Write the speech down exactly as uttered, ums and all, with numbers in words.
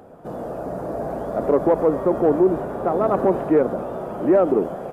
Trocou a posição com o Nunes, que está lá na ponta esquerda. Leandro.